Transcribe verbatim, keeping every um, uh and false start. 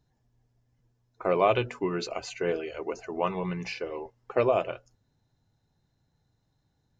Carlotta tours Australia with her one-woman show, Carlotta!